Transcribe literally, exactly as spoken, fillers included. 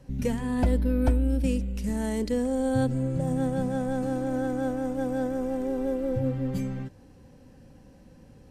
Got a groovy kind of love.